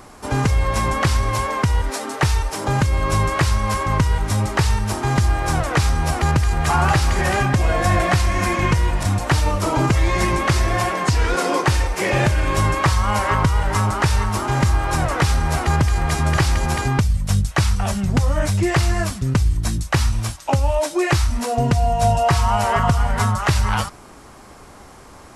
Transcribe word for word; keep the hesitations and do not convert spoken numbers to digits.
All week long.